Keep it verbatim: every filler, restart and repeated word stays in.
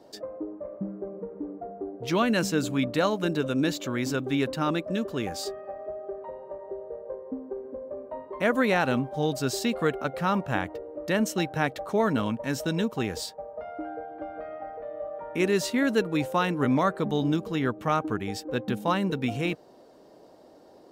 Join us as we delve into the mysteries of the atomic nucleus. Every atom holds a secret, a compact, densely packed core known as the nucleus. It is here that we find remarkable nuclear properties that define the behavior